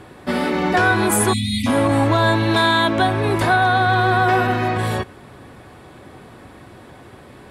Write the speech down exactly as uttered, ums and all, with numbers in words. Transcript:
当所有万马奔腾。